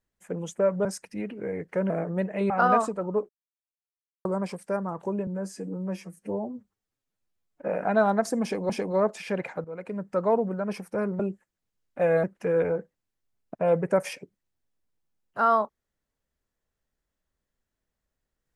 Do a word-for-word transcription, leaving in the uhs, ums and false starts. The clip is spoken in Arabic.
في المستقبل ناس كتير كان من أي عن نفس اه التجربة اللي أنا شفتها مع كل الناس اللي أنا شفتهم. آه، أنا عن نفسي مش مش جربت أشارك حد، ولكن التجارب اللي أنا شفتها اللي آه، بت- آه، بتفشل. اه